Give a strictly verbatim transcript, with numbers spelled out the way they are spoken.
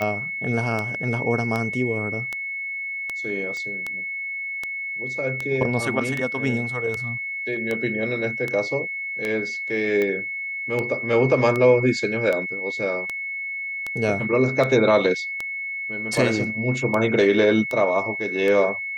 en las, en las obras más antiguas, ¿verdad? Sí, así mismo. Vos sabés O que no a sé cuál mí, sería tu eh, opinión sobre eso. en mi opinión en este caso, es que me gusta, me gustan más los diseños de antes. O sea, por Ya, ejemplo, las catedrales. Me, me parece sí, mucho más increíble el trabajo que lleva.